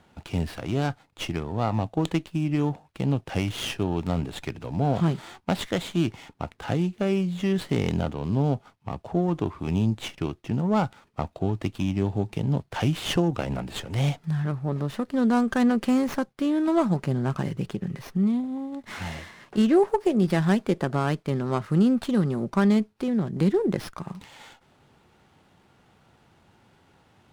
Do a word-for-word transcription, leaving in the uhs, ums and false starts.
検査や治療は、まあ、公的医療保険の対象なんですけれども、はい、まあ、しかし、まあ、体外受精などの、まあ、高度不妊治療っていうのは、まあ、公的医療保険の対象外なんですよね。なるほど。初期の段階の検査っていうのは保険の中でできるんですね。はい、医療保険にじゃあ入ってた場合っていうのは、不妊治療にお金っていうのは出るんですか？